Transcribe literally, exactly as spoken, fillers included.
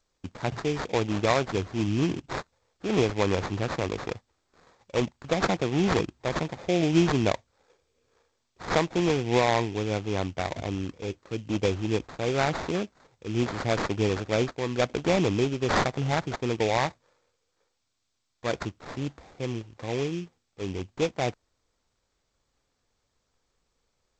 he touches or he does that he needs. He only has one rushing touchdown this year. And that's not the reason. That's not the whole reason, though. Something is wrong with Le'Veon Bell, and it could be that he didn't play last year, and he just has to get his legs warmed up again, and maybe this second half he's going to go off. But to keep him going, and to get that